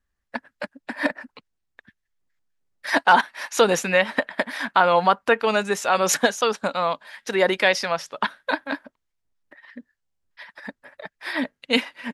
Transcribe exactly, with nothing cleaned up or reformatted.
あ、そうですね。あの、全く同じです。あの、そそう、あの、ちょっとやり返しました。え